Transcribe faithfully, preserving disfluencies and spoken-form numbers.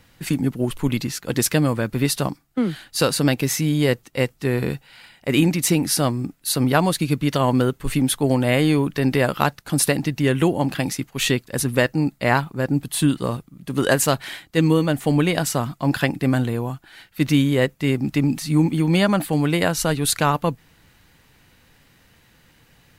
film jo bruges politisk, og det skal man jo være bevidst om. Mm. Så, så man kan sige, at, at, øh, at en af de ting, som, som jeg måske kan bidrage med på Filmskolen, er jo den der ret konstante dialog omkring sit projekt. Altså, hvad den er, hvad den betyder. Du ved, altså, den måde, man formulerer sig omkring det, man laver. Fordi at det, det, jo, jo mere man formulerer sig, jo skarpere